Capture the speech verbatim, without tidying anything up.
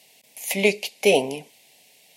flykting